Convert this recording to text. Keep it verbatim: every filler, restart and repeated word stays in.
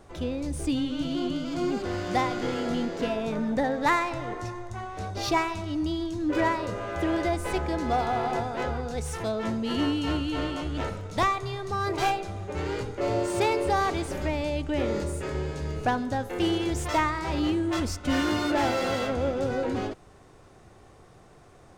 Can see the gleaming candlelight shining bright through the sycamores for me. The new moon head sends all this fragrance from the fields I used to roam.